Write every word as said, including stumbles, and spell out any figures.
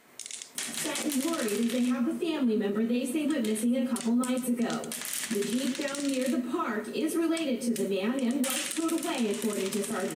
Set is worried as they have a family member they say went missing a couple nights ago. The Jeep found near the park is related to the man and was towed away, according to Sergeant